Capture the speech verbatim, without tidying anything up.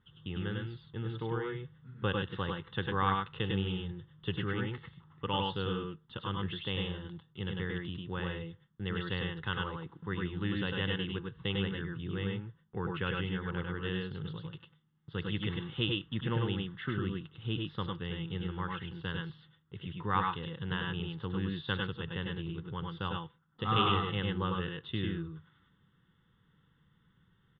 humans in the story, but it's like to grok can mean to drink, but also to understand in a very deep way. And they were saying it's kind of like where you lose identity with the thing that you're viewing or judging or whatever it is. And it was like it's like you can hate, you can only truly hate something in the Martian sense if you grok it, and that means to lose sense of identity with oneself, to hate it and love it too.